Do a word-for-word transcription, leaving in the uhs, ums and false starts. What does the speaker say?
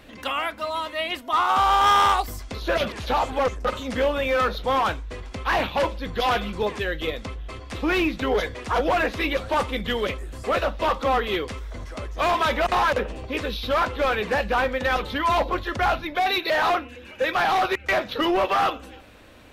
Gargle on these balls! Sit on top of our fucking building in our spawn. I hope to God you go up there again. Please do it. I want to see you fucking do it. Where the fuck are you? Oh my God! He's a shotgun. Is that Diamond now too? Oh, put your bouncing Betty down. They might only have two of them.